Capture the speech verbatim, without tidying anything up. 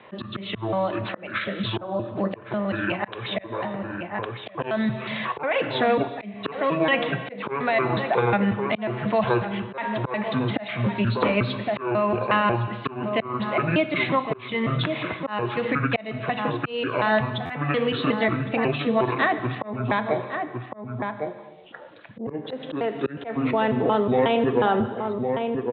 additional information. So we'll definitely have to share that. Um, all right, so I don't want to keep it too much. Um, I know people have back-to-back sessions these days, so uh, if there's any additional questions, uh, feel free to get in touch with me. Uh, Elise, is there anything else you want to add before we wrap up? Before we wrap up? Just to give one online, um, online.